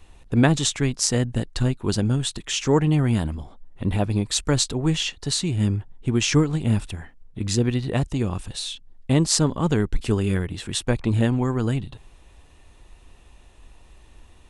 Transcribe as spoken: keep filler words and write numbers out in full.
The magistrate said that Tyke was a most extraordinary animal, and having expressed a wish to see him, he was shortly after exhibited at the office, and some other peculiarities respecting him were related.